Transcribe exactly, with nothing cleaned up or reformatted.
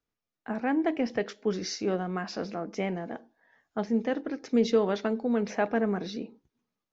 Arran d'aquesta exposició de masses del gènere, els intèrprets més joves van començar per emergir.